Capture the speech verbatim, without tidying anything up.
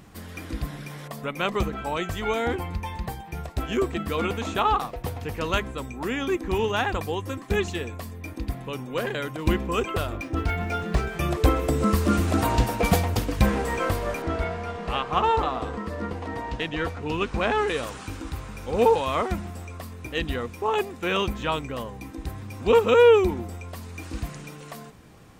Remember the coins you earned? You can go to the shop to collect some really cool animals and fishes. But where do we put them? Aha! In your cool aquarium. Or in your fun-filled jungle. Woohoo!